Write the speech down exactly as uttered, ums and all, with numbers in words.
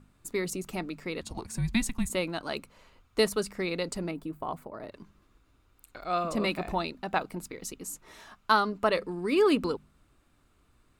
conspiracies can't be created to look. So he's basically saying that, like, this was created to make you fall for it. Oh, to make okay. a point about conspiracies. Um, but it really blew